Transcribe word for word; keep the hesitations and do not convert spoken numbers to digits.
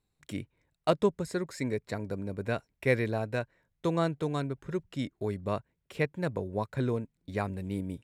ꯀꯤ ꯑꯇꯣꯞꯄ ꯁꯔꯨꯛꯁꯤꯡꯒ ꯆꯥꯡꯗꯝꯅꯕꯗ ꯀꯦꯔꯂꯥꯗ ꯇꯣꯉꯥꯟ ꯇꯣꯉꯥꯟꯕ ꯐꯨꯔꯨꯞꯀꯤ ꯑꯣꯏꯕ ꯈꯦꯠꯅꯕ ꯋꯥꯈꯜꯂꯣꯟ ꯌꯥꯝꯅ ꯅꯦꯝꯃꯤ꯫